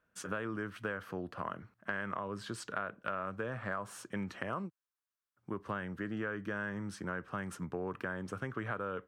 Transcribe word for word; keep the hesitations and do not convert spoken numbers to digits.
So they lived there full time. And I was just at uh, their house in town. We were playing video games, you know, playing some board games. I think we had a